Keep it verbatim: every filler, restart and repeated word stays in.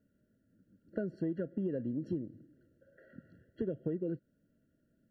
但随着毕业的临近，这个回国的